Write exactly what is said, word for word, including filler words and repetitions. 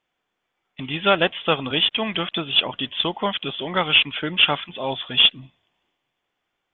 In dieser letzteren Richtung dürfte sich auch die Zukunft des ungarischen Filmschaffens ausrichten.